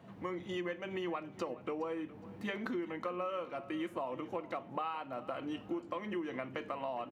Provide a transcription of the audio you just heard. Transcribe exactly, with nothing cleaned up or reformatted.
มึงอีเวนต์มันมีวันจบด้วยเที่ยงคืนมันก็เลิกอะตีสองทุกคนกลับบ้านอะแต่อันนี้กูต้องอยู่อย่างนั้นไปตลอด